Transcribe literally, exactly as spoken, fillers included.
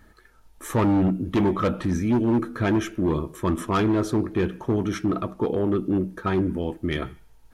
Von Demokratisierung keine Spur, von Freilassung der kurdischen Abgeordneten kein Wort mehr.